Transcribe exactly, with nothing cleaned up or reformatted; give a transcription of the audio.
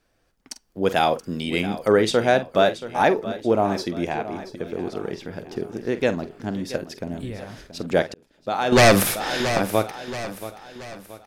without needing without Eraserhead, but Eraserhead, I but would honestly be happy if it was Eraserhead too. Again, like kind of you said, it's kind of yeah. subjective. But I love, I love, I fuck, I love, I love.